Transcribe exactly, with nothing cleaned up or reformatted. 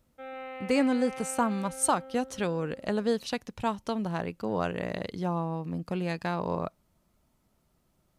Det är nog lite samma sak, jag tror. Eller vi försökte prata om det här igår, jag och min kollega. Och